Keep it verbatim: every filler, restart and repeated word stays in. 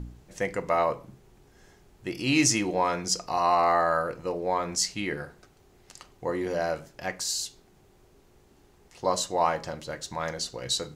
I think about the easy ones are the ones here, where you have x plus y times x minus y. So